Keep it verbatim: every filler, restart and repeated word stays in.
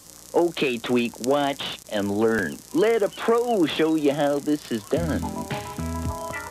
Okay, Tweak, watch and learn. Let a pro show you how this is done.